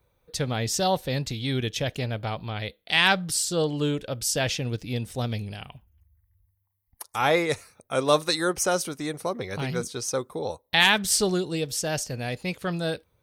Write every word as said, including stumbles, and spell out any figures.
to myself and to you to check in about my absolute obsession with Ian Fleming now. I I love that you're obsessed with Ian Fleming. I think I'm that's just so cool. Absolutely obsessed. And I think from the